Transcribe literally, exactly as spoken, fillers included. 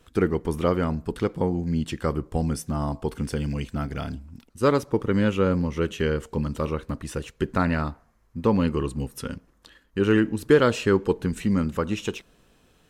którego pozdrawiam, podklepał mi ciekawy pomysł na podkręcenie moich nagrań. Zaraz po premierze możecie w komentarzach napisać pytania do mojego rozmówcy. Jeżeli uzbiera się pod tym filmem dwadzieścia